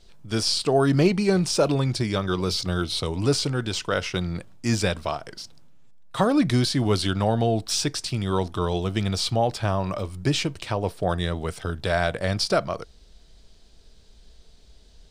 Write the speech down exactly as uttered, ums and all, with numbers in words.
This story may be unsettling to younger listeners, so listener discretion is advised. Carly Goosey was your normal sixteen-year-old girl living in a small town of Bishop, California with her dad and stepmother.